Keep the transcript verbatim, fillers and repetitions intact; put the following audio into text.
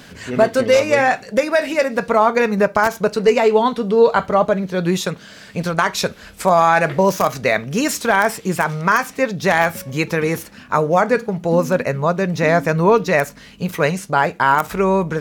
But today, uh, they were here in the program in the past, but today I want to do a proper introduction introduction for both of them. Guy Strass is a master jazz guitarist, awarded composer, and modern jazz and world jazz influenced by Afro